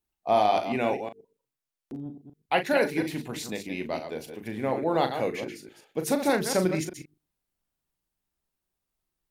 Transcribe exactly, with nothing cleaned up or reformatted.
Uh, you know, I try not to get too persnickety about this because, you know, we're not coaches. But sometimes some of these